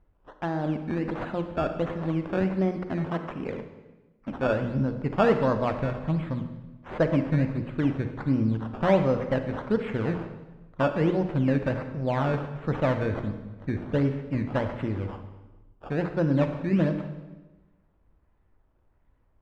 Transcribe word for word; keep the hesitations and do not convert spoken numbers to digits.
Um, we just hope that this is encouragement and help to you. Okay, and the, the title for our podcast comes from Second Timothy three fifteen, which tells us that the Scriptures are able to make us wise for salvation through faith in Christ Jesus. So we'll spend the next few minutes